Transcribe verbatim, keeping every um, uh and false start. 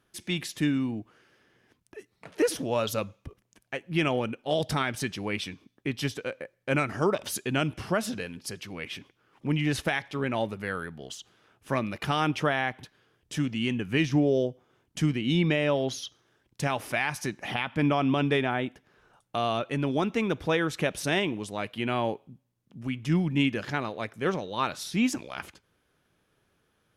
speaks to this was a, you know, an all-time situation. It's just a, an unheard of, an unprecedented situation when you just factor in all the variables from the contract to the individual to the emails to how fast it happened on Monday night. Uh, and the one thing the players kept saying was like, you know, we do need to kind of like, there's a lot of season left.